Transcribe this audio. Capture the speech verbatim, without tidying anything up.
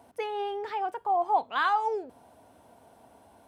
จริงใครเขาจะโกหกเล่า